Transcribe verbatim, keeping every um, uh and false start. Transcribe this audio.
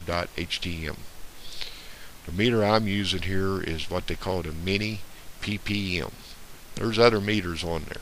dot H T M. The meter I'm using here is what they call a mini P P M. There's other meters on there.